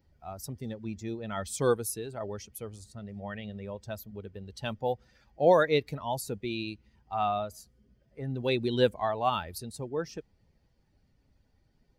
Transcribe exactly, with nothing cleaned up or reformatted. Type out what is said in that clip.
uh, something that we do in our services, our worship services Sunday morning. In the Old Testament would have been the temple, or it can also be uh, in the way we live our lives. And so worship